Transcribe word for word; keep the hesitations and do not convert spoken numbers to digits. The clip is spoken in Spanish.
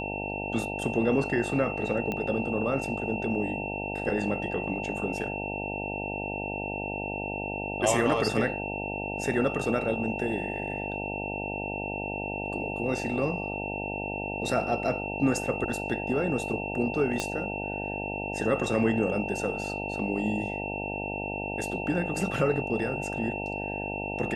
pues supongamos que es una persona completamente normal, simplemente muy carismática o con mucha influencia. No, sería no, una persona, es que... sería una persona realmente, ¿cómo, cómo decirlo? O sea, a, a nuestra perspectiva y nuestro punto de vista, sería una persona muy ignorante, ¿sabes? O sea, muy estúpida, creo que es la palabra que podría describir.